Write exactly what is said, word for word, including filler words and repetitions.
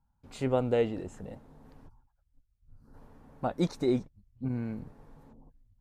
一番大事ですね。まあ、生きてい、うん。